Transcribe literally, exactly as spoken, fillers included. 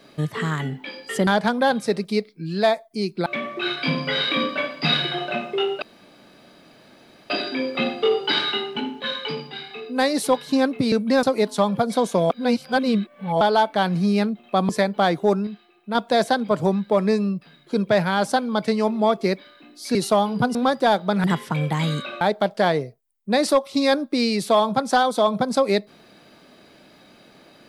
ทานทางด้านเศรษฐกิจและอีกหลายในศกเฮียนปีเนี่ยยี่สิบเอ็ด สองพันยี่สิบสองในนั่นนี่หอลาการเฮียนประมาณแสนปลายคนนับแต่ชั้นประถมป หนึ่ง ขึ้นไปหาชั้นมัธยมม เจ็ด สี่สองพันมาจากปัญหาฟังได้หลายปัจจัยในศกเฮียนปีสองพันยี่สิบ สองพันยี่สิบเอ็ด